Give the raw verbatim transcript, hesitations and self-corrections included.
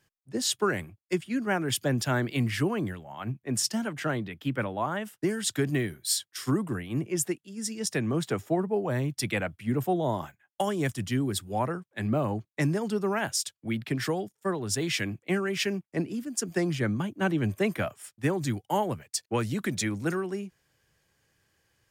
This spring, if you'd rather spend time enjoying your lawn instead of trying to keep it alive, there's good news. TruGreen is the easiest and most affordable way to get a beautiful lawn. All you have to do is water and mow, and they'll do the rest. Weed control, fertilization, aeration, and even some things you might not even think of. They'll do all of it, while you can do literally